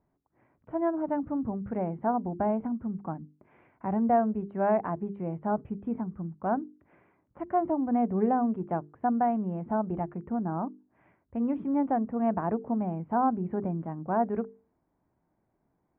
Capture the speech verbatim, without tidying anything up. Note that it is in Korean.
천연 화장품 봉프레에서 모바일 상품권, 아름다운 비주얼 아비주에서 뷰티 상품권, 착한 성분의 놀라운 기적 썬바이미에서 미라클 토너, 백육십 년 전통의 마루코메에서 미소된장과 누룩